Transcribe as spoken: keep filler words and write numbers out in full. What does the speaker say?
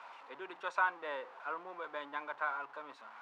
e duuɗi cosaan ɓe almuɓe ɓe janngata alkamisa